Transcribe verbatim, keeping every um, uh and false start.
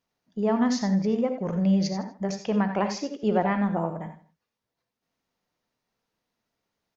Hi ha una senzilla cornisa d'esquema clàssic i barana d'obra.